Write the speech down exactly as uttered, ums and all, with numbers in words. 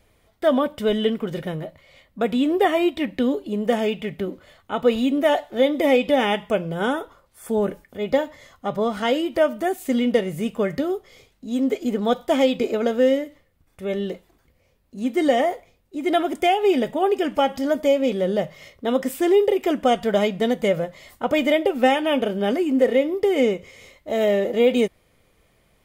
மொத்தமாக டுவெல்லுன்னு கொடுத்துருக்காங்க. பட் இந்த ஹைட்டு டூ, இந்த ஹைட்டு டூ, அப்போ இந்த ரெண்டு ஹைட்டும் ஆட் பண்ணால் ஃபோர், ரைட்டா? அப்போது height of the cylinder is equal to இந்த இது மொத்த ஹைட்டு எவ்வளவு? டுவெல்லு. இதில் இது நமக்கு தேவையில்லை, கோனிக்கல் பார்ட்டுலாம் தேவையில்லைல்ல, நமக்கு சிலிண்ட்ரிக்கல் பார்ட்டோட ஹைட் தானே தேவை. அப்போ இது ரெண்டும் வேணான்றதுனால இந்த ரெண்டு ரேடியஸ்